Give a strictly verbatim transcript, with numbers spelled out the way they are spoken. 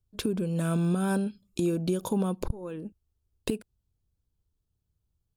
tudu nam man i odiko mapol.